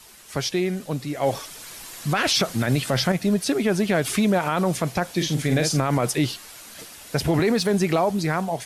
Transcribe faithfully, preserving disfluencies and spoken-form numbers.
verstehen und die auch wahrscheinlich, nein, nicht wahrscheinlich, die mit ziemlicher Sicherheit viel mehr Ahnung von taktischen Finessen haben als ich. Das Problem ist, wenn sie glauben, sie haben auch